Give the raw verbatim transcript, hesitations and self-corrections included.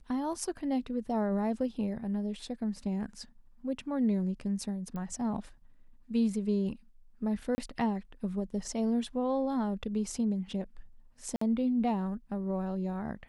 I also connect with our arrival here another circumstance, which more nearly concerns myself, vis-a-vis my first act of what the sailors will allow to be seamanship, sending down a royal yard.